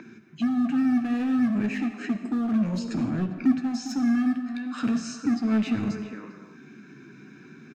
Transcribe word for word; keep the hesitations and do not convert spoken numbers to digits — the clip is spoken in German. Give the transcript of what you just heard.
Juden wählen häufig Figuren aus dem Alten Testament, Christen solche aus